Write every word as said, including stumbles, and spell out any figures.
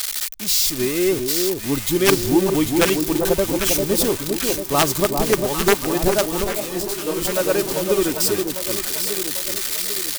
ইসরে অর্জুনের ভুল বৈজ্ঞানিক পরীক্ষাটা কথা শুনেছো? ক্লাস ঘর থেকে বন্ধ করে থাকা কোনো গবেষণাগারে বন্ধ বেরোচ্ছে।